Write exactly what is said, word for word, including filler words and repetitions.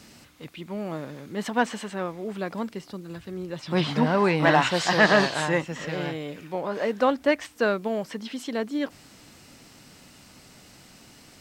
Et puis bon, euh, mais ça, ça, ça, ça ouvre la grande question de la féminisation. Oui, ah oui, voilà. Ça, c'est, c'est, c'est, c'est vrai. Et, bon, et dans le texte, bon, c'est difficile à dire.